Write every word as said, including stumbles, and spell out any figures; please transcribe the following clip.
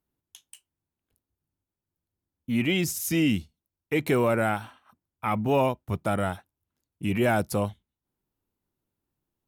Iri isii ekewara abụọ pụtara iri atọ.